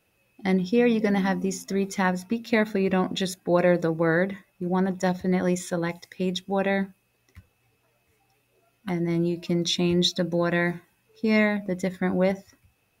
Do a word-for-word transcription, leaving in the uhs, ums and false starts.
And here you're going to have these three tabs. Be careful you don't just border the word. You want to definitely select page border. And then you can change the border here, the different width.